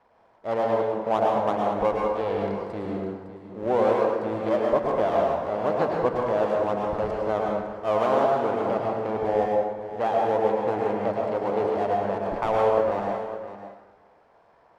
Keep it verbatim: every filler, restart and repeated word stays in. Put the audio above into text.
and then you want to find a book into wood to get bookshelves. And with this bookshelf, you want to place them around your chess table. That will make sure your chess table is at its best power.